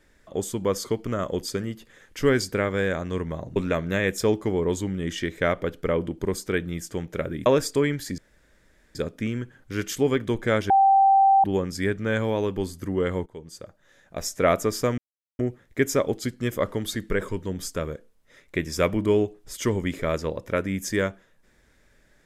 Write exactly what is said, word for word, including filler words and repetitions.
osoba schopná oceniť, čo je zdravé a normálne. Podľa mňa je celkovo rozumnejšie chápať pravdu prostredníctvom tradícií. Ale stojím si za tým, že človek dokáže len z jedného alebo z druhého konca a stráca sa mu, keď sa ocitne v akomsi prechodnom stave, keď zabudol, z čoho vychádzala tradícia